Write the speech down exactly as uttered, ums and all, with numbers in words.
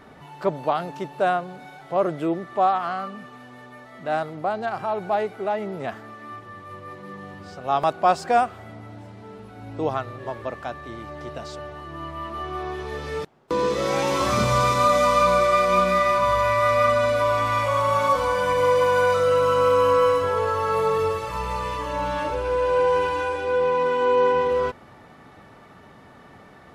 kebangkitan, perjumpaan, dan banyak hal baik lainnya. Selamat Paskah, Tuhan memberkati kita semua.